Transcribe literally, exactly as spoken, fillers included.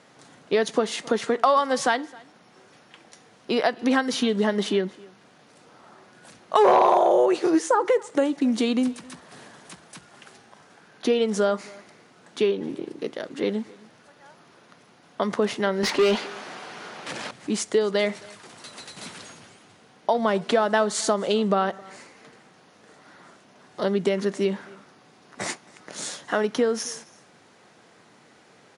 Yeah, let's push, push, push. Oh, on this side. Yeah, behind the shield, behind the shield. Oh, you suck at sniping, Jaden. Jaden's low. Jaden, good job, Jaden. I'm pushing on this guy. He's still there. Oh my god, that was some aimbot. Let me dance with you. How many kills?